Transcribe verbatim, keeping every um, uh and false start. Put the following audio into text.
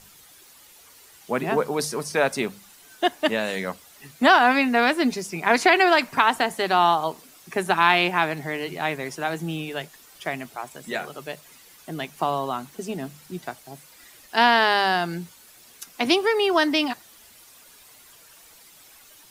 What, yeah. what, what, what stood out to you? Yeah, there you go. No, I mean, that was interesting. I was trying to like process it all because I haven't heard it either. So that was me like trying to process yeah. it a little bit and like follow along because, you know, you talk fast. Um, I think for me, one thing